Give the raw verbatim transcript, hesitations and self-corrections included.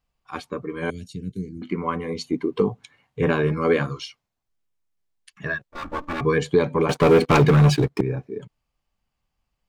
hasta primero de bachillerato y el último año de instituto era de nueve a dos. Era para poder estudiar por las tardes para el tema de la selectividad y demás.